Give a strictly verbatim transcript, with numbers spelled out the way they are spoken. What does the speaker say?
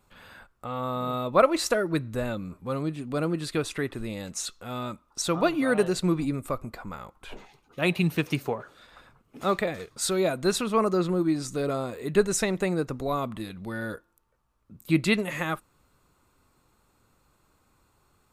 Uh, why don't we start with them? Why don't we just, why don't we just go straight to the ants? Uh, so what All year right. did this movie even fucking come out? nineteen fifty-four. Okay, so yeah, this was one of those movies that uh, it did the same thing that The Blob did, where you didn't have